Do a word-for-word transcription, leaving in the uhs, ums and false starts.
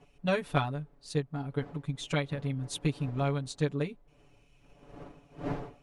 "No, father," said Margaret, looking straight at him and speaking low and steadily.